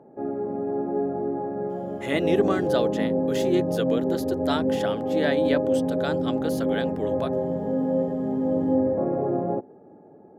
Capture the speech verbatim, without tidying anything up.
हें निर्माण जावचें अशी एक जबरदस्त तांक श्यामची आई ह्या पुस्तकांत आमकां सगळ्यांक पळोवपाक